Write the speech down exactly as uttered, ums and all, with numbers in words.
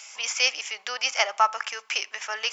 Be safe if you do this at a barbecue pit with a leak